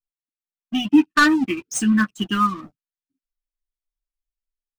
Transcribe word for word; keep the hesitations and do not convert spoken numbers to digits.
He did find it soon after dawn.